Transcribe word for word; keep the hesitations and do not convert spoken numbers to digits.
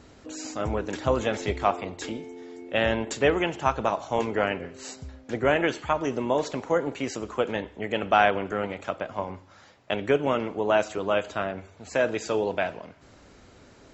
I'm with Intelligentsia Coffee and Tea, and today we're going to talk about home grinders. The grinder is probably the most important piece of equipment you're going to buy when brewing a cup at home, and a good one will last you a lifetime, and sadly so will a bad one.